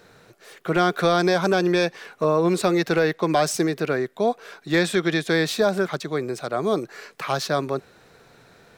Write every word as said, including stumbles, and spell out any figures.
그러나 그 안에 하나님의 음성이 들어있고 말씀이 들어있고 예수 그리스도의 씨앗을 가지고 있는 사람은 다시 한번